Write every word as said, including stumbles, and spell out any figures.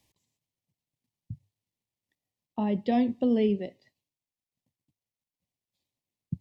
I don't believe it.